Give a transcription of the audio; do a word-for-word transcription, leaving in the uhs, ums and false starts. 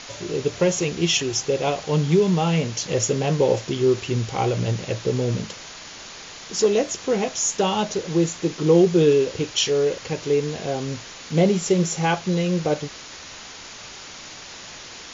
the pressing issues that are on your mind as a member of the European Parliament at the moment. So let's perhaps start with the global picture, Kathleen. Um, many things happening, but